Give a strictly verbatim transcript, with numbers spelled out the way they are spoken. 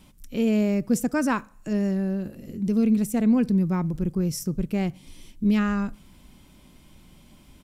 E questa cosa eh, devo ringraziare molto mio babbo per questo, perché mi ha